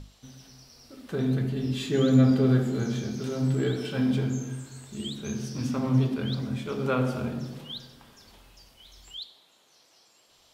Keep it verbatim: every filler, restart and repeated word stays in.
tej takiej siły natury, która się prezentuje wszędzie i to jest niesamowite, jak ona się odwraca.